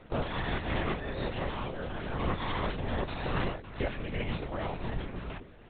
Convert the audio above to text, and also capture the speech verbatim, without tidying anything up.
Definitely going to use the rail.